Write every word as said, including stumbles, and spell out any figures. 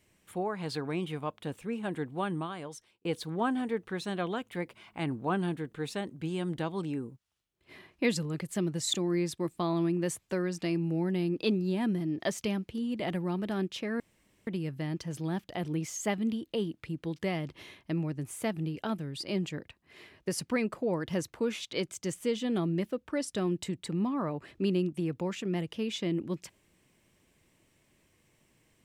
four has a range of up to three hundred one miles. It's one hundred percent electric and one hundred percent B M W. Here's a look at some of the stories we're following this Thursday morning. In Yemen, a stampede at a Ramadan charity event has left at least seventy-eight people dead and more than seventy others injured. The Supreme Court has pushed its decision on mifepristone to tomorrow, meaning the abortion medication will t-